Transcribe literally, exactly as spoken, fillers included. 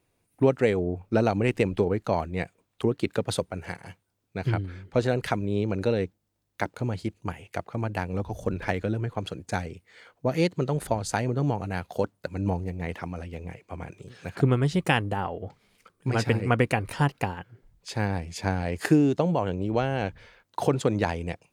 รวดเร็วและเราไม่ได้เตรียมตัวไว้ก่อนเนี่ยธุรกิจก็ประสบปัญหานะครับเพราะฉะนั้นคำนี้มันก็เลยกลับเข้ามาฮิตใหม่กลับเข้ามาดังแล้วก็คนไทยก็เริ่มให้ความสนใจว่าเอ๊ะมันต้องฟอร์ไซต์มันต้องมองอนาคตแต่มันมองยังไงทำอะไรยังไงประมาณนี้นะครับคือมันไม่ใช่การเดามันเป็นมันเป็นการคาดการณ์ใช่ใช่คือต้องบอกอย่างนี้ว่าคนส่วนใหญ่เนี่ย